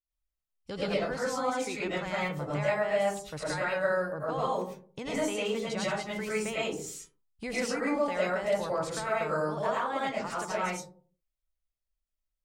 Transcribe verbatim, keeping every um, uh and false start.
You'll get, You'll get a personalized treatment plan from a therapist, prescriber, or both in a safe and judgment-free space. Your cerebral therapist or prescriber will outline a customized